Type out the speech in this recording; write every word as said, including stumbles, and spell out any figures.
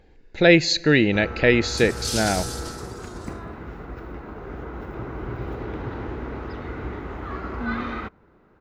Play screen at K six now.